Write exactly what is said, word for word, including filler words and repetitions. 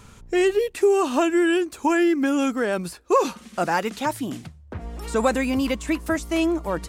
eighty to one hundred twenty milligrams whew, of added caffeine. So whether you need a treat first thing or